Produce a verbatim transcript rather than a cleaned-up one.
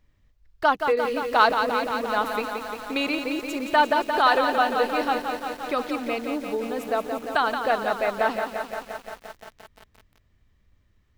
ਘਟ ਰਹੇ ਕਾਰਪੋਰੇਟ ਮੁਨਾਫ਼ੇ ਮੇਰੇ ਲਈ ਚਿੰਤਾ ਦਾ ਕਾਰਨ ਬਣ ਰਹੇ ਹਨ ਕਿਉਂਕਿ ਮੈਨੂੰ ਬੋਨਸ ਦਾ ਭੁਗਤਾਨ ਕਰਨਾ ਪੈਂਦਾ ਹੈ।